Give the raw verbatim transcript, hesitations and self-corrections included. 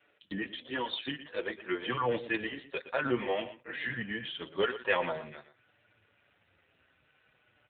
Il étudie ensuite avec le violoncelliste allemand Julius Goltermann.